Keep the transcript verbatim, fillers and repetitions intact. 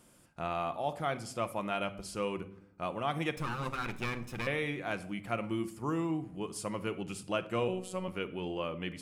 Uh, all kinds of stuff on that episode. Uh, we're not going to get to all of that again today as we kind of move through. We'll, some of it we'll just let go. Some of it we'll uh, maybe